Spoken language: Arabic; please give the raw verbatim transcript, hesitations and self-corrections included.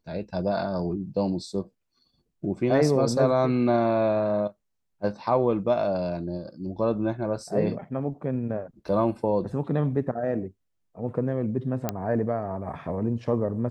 بتاعتها بقى ويبدأوا من الصفر. وفي ناس ايوه الناس دي. مثلا آه، هتتحول بقى، يعني لمجرد ان احنا بس ايوه ايه، احنا ممكن، كلام فاضي. بس ممكن نعمل بيت عالي، أو ممكن نعمل بيت مثلا عالي بقى على حوالين شجر